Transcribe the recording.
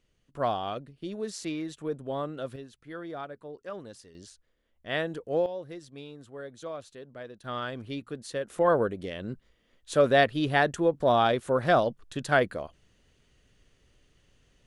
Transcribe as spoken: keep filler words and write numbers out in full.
Prague, he was seized with one of his periodical illnesses, and all his means were exhausted by the time he could set forward again, so that he had to apply for help to Tycho.